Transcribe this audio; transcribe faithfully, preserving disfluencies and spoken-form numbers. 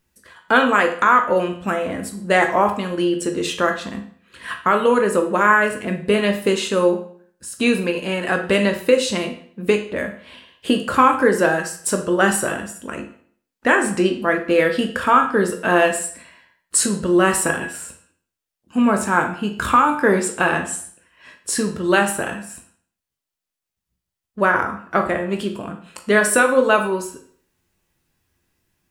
unlike our own plans that often lead to destruction. Our Lord is a wise and beneficial, excuse me, and a beneficent victor. He conquers us to bless us. Like, that's deep right there. He conquers us to bless us. One more time. He conquers us to bless us. Wow. Okay, let me keep going. There are several levels